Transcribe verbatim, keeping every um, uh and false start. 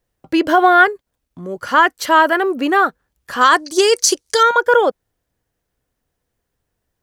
अपि भवान् मुखाच्छादनं विना खाद्ये छिक्काम् अकरोत्?